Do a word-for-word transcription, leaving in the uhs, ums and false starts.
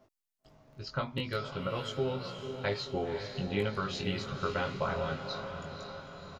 This company goes to middle schools, high schools, and universities to prevent violence.